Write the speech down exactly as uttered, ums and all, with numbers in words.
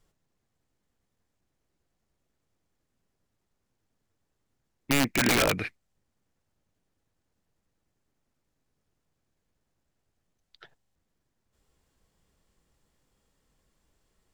Hum, tô ligado.